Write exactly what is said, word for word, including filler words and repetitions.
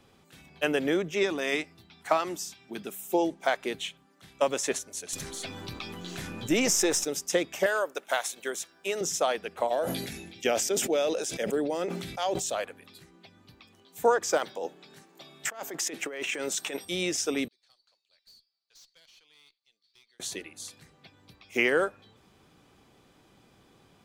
And the new G L A comes with the full package of assistance systems. These systems take care of the passengers inside the car just as well as everyone outside of it. For example, traffic situations can easily become complex, especially in bigger cities. Here,